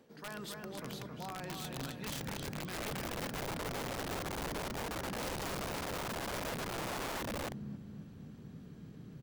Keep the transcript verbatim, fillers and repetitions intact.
Transport of supplies in the history of humanity.